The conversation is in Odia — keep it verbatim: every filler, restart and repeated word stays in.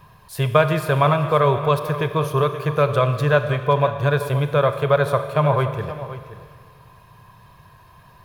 ଶିବାଜୀ ସେମାନଙ୍କର ଉପସ୍ଥିତିକୁ ସୁରକ୍ଷିତ ଜଞ୍ଜିରା ଦ୍ୱୀପ ମଧ୍ୟରେ ସୀମିତ ରଖିବାରେ ସକ୍ଷମ ହୋଇଥିଲେ।